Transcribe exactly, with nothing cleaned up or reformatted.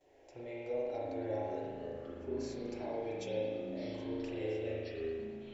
Temenggong Abdul Rahman Hu Tsu Tau Richard and Khoo Kay Hian